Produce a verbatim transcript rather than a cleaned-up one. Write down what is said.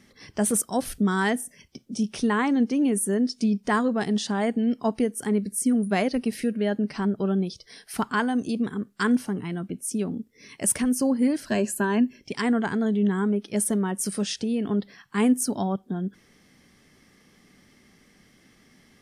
dass es oftmals die kleinen Dinge sind, die darüber entscheiden, ob jetzt eine Beziehung weitergeführt werden kann oder nicht. Vor allem eben am Anfang einer Beziehung. Es kann so hilfreich sein, die ein oder andere Dynamik erst einmal zu verstehen und einzuordnen.